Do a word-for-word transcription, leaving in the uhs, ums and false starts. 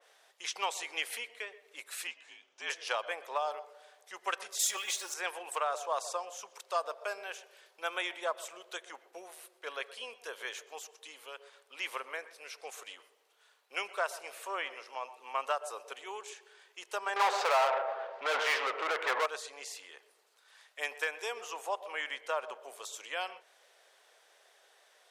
Isto não significa, e que fique desde já bem claro, que o Partido Socialista desenvolverá a sua ação suportada apenas na maioria absoluta que o povo, pela quinta vez consecutiva, livremente nos conferiu. Nunca assim foi nos mandatos anteriores e também não será na legislatura que agora se inicia. Entendemos o voto maioritário do povo açoriano